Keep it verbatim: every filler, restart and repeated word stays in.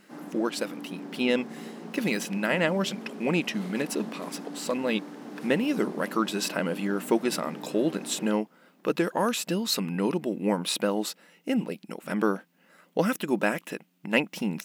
four seventeen p.m., giving us nine hours and twenty-two minutes of possible sunlight. Many of the records this time of year focus on cold and snow, but there are still some notable warm spells in late November. We'll have to go back to nineteen